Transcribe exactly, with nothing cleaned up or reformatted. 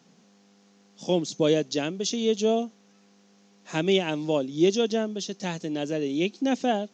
خمس باید جمع بشه یه جا، همه اموال یه جا جمع بشه تحت نظر یک نفر